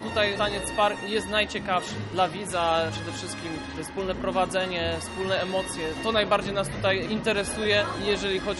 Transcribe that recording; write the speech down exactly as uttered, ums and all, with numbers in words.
Tutaj taniec par jest najciekawszy dla widza, przede wszystkim wspólne prowadzenie, wspólne emocje. To najbardziej nas tutaj interesuje, jeżeli chodzi